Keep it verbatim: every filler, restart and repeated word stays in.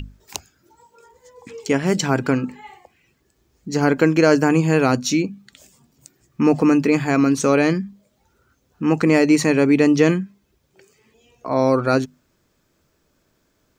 क्या है? झारखंड। झारखंड की राजधानी है रांची। मुख्यमंत्री हैं हेमंत सोरेन। मुख्य न्यायाधीश हैं रवि रंजन। और राज